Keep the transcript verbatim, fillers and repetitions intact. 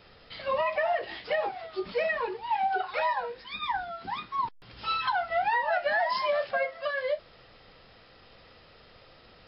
Oh my God! No! Get down! Get down! Oh no! Oh my God! She has my foot!